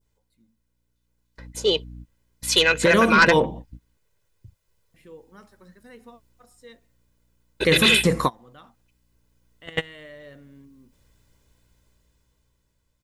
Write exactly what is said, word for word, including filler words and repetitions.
Sì, sì, non sarebbe Però male. tipo, un'altra cosa che farei forse, che forse è comoda, ehm,